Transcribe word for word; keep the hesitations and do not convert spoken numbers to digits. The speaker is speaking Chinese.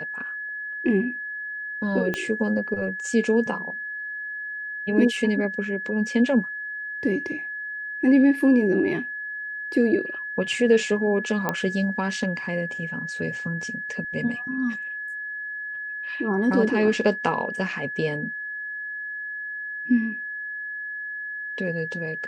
吧。嗯，嗯，我去过那个济州岛，因为去那边不是不用签证嘛。对对，那那边风景怎么样？就有我去的时候正好是樱花盛开的地方，所以风景特别美。哦，玩了然后多久啊？它又是个岛在海边，嗯。对对对，